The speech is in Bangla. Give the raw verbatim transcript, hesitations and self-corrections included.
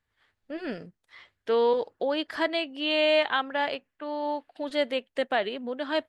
হুম। তো ওইখানে গিয়ে আমরা একটু খুঁজে দেখতে পারি, মনে হয়